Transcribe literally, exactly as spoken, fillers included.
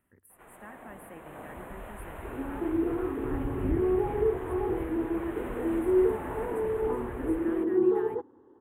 Start by saving thirty-three percent of your